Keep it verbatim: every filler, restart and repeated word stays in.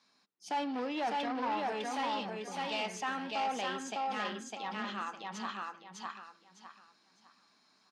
細妹約咗我去西營盤嘅三多利食晏飲下午茶。